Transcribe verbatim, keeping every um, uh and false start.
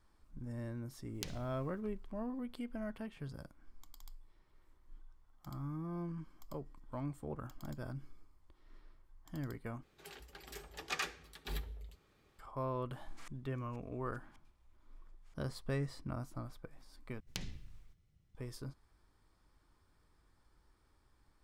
Then let's see, uh, where do we, where were we keeping our textures at? Um, oh, wrong folder, my bad. There we go. Called demo or. Is that a space? No, that's not a space. Good. Spaces.